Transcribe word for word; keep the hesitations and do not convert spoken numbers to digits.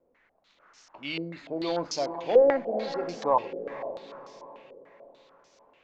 qui, selon sa grande miséricorde,